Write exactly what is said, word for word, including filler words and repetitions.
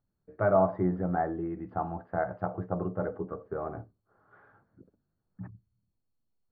Però sì, i gemelli, diciamo, c'è c'ha questa brutta reputazione.